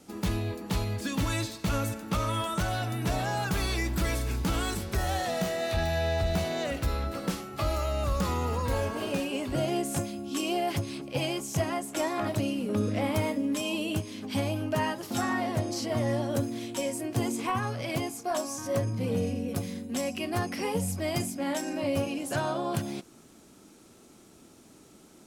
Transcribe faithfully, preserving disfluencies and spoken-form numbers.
Making our Christmas memories. Oh.